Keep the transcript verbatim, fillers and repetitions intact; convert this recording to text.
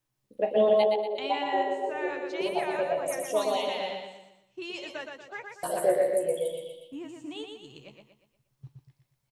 And so J D R, like I told you, he is a trickster. He is sneaky.